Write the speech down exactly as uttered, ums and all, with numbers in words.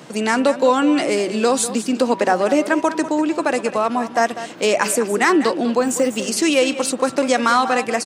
coordinando con eh, los distintos operadores de transporte público para que podamos estar eh, asegurando un buen servicio y ahí, por supuesto, el llamado para que la